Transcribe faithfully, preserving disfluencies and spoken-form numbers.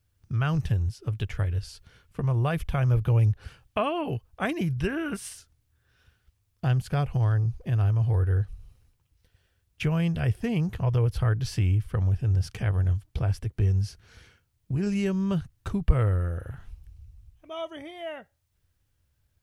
mountains of detritus from a lifetime of going, oh, I need this. I'm Scott Horn, and I'm a hoarder. Joined, I think, although it's hard to see from within this cavern of plastic bins, William Cooper. I'm over here.